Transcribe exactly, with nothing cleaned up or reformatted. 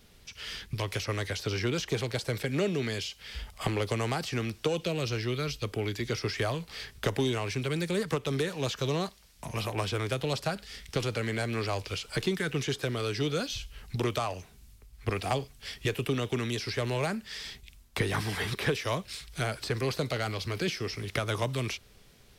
del que són aquestes ajudes, que és el que estem fent no només amb l'Economat, sinó amb totes les ajudes de política social que pugui donar l'Ajuntament de Calella, però també les que dona la Generalitat o l'Estat, que els determinem nosaltres. Aquí hem creat un sistema d'ajudes brutal, brutal. Hi ha tota una economia social molt gran, que hi ha un moment que això eh, sempre ho estem pagant els mateixos, i cada cop doncs